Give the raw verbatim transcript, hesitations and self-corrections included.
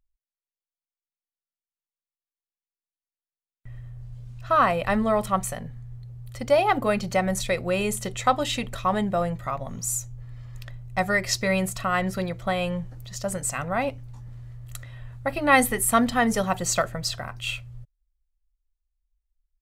Hi, I'm Laurel Thompson. Today I'm going to demonstrate ways to troubleshoot common bowing problems. Ever experienced times when your playing just doesn't sound right? Recognize that sometimes you'll have to start from scratch.